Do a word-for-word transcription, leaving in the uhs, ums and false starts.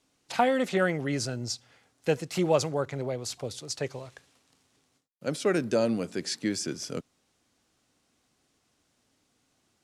Tired of hearing reasons that the tea wasn't working the way it was supposed to. Let's take a look. I'm sort of done with excuses.